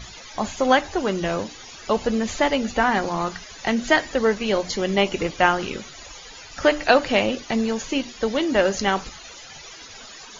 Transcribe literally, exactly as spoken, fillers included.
I'll select the window, open the Settings dialog, and set the reveal to a negative value. Click OK and you'll see that the windows now